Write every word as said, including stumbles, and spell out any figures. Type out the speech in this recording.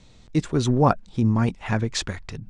It was what he might have expected.